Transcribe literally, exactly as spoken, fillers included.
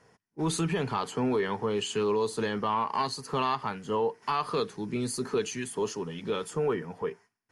乌斯片卡村委员会是俄罗斯联邦阿斯特拉罕州阿赫图宾斯克区所属的一个村委员会。